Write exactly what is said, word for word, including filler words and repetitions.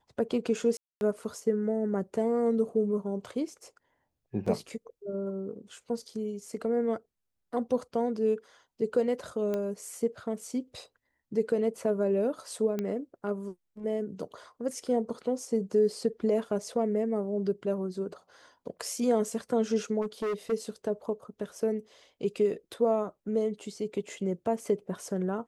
C'est pas quelque chose qui va forcément m'atteindre ou me rendre triste. C'est ça. Parce que euh, je pense que c'est quand même important de, de connaître euh, ses principes, de connaître sa valeur soi-même, avant même. Donc, en fait, ce qui est important, c'est de se plaire à soi-même avant de plaire aux autres. Donc, s'il y a un certain jugement qui est fait sur ta propre personne et que toi-même, tu sais que tu n'es pas cette personne-là,